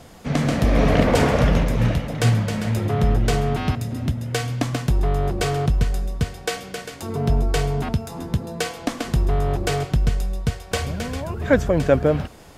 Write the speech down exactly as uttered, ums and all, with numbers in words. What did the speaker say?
Chodź swoim tempem.